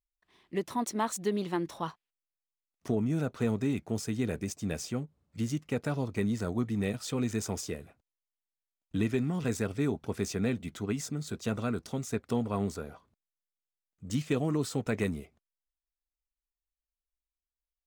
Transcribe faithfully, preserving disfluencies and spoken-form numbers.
Le trente mars deux mille vingt-trois. Pour mieux appréhender et conseiller la destination, Visite Qatar organise un webinaire sur les essentiels. L'événement réservé aux professionnels du tourisme se tiendra le trente septembre à onze heures. Différents lots sont à gagner.